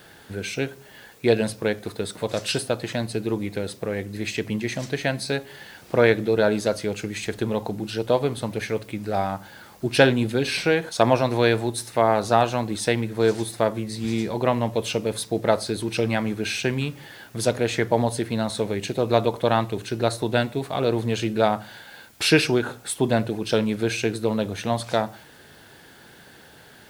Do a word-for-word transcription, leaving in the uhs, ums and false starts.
wyższych. Jeden z projektów to jest kwota trzysta tysięcy, drugi to jest projekt dwieście pięćdziesiąt tysięcy. Projekt do realizacji oczywiście w tym roku budżetowym. Są to środki dla uczelni wyższych. Samorząd województwa, zarząd i sejmik województwa widzi ogromną potrzebę współpracy z uczelniami wyższymi w zakresie pomocy finansowej, czy to dla doktorantów, czy dla studentów, ale również i dla przyszłych studentów uczelni wyższych z Dolnego Śląska.